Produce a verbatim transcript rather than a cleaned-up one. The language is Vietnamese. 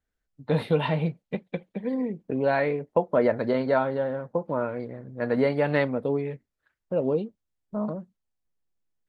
Tương lai. Tương lai Phúc mà dành thời gian cho, cho Phúc mà dành thời gian cho anh em mà tôi rất là quý đó.